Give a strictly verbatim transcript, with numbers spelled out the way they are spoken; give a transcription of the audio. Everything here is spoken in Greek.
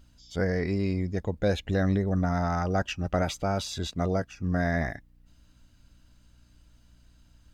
οι διακοπές πλέον λίγο να αλλάξουμε παραστάσεις, να αλλάξουμε